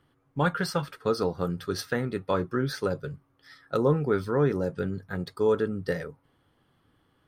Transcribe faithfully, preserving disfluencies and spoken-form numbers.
Microsoft Puzzle Hunt was founded by Bruce Leben, along with Roy Leben and Gordon Dow.